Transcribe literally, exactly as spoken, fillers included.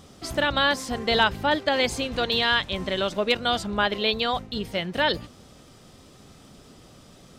Muestra más de la falta de sintonía entre los gobiernos madrileño y central.